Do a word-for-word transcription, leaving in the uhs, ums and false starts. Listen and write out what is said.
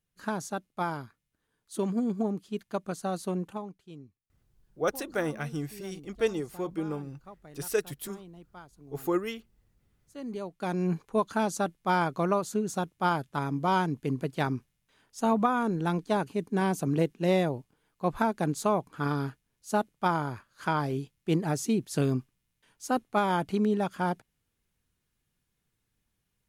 ฆ่าสัตว์ป่าสมหูร่วมคิดกับประชาชนท้องถิ่นวัดที่เป็นอาหิมฟีอิมเป็นอยู่ฟัวบินงจะเสจุจุโอฟอรีเส้นเดียวกันพวกฆ่าสัตว์ป่าก็เลาะซื้อสัตว์ป่าตามบ้านเป็นประจำชาวบ้านหลังจากเฮ็ดนาสำเร็จแล้วก็พากันซอกหาสัตว์ป่าขายเป็นอาชีพเสริมสัตว์ป่าที่มีราคา